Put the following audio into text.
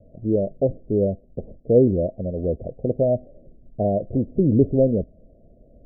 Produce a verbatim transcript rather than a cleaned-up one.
Latvia, Austria, Australia, and then a World Cup qualifier. Uh, Pool C, Lithuania.